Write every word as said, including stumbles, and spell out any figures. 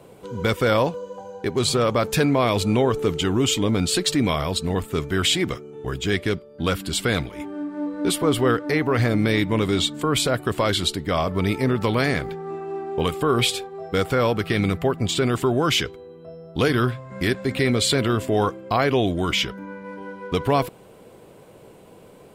Bethel. It was uh, about ten miles north of Jerusalem and sixty miles north of Beersheba, where Jacob left his family. This was where Abraham made one of his first sacrifices to God when he entered the land. Well, at first, Bethel became an important center for worship. Later, it became a center for idol worship. The prophet